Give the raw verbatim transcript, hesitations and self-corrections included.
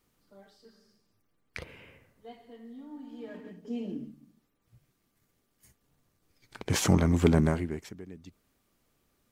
Verses. Let the new year begin. Laissons la nouvelle année arriver avec ses bénédictions.